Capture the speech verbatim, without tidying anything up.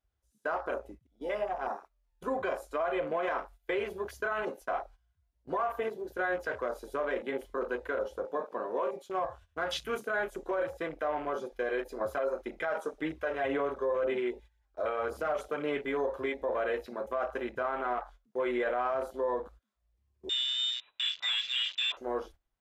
da pratiti. Yeah! Druga stvar je moja Facebook stranica. Moja Facebook stranica koja se zove GamesPro D K, što je potpuno logično. Znači tu stranicu koristim, tamo možete recimo saznati kad su pitanja i odgovori, e, zašto nije bilo klipova recimo dva tri dana, koji je razlog. Možete